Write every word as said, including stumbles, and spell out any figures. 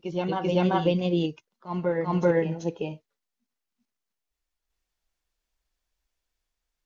que se llama, que se llama Benedict Cumber, Cumber, no sé qué.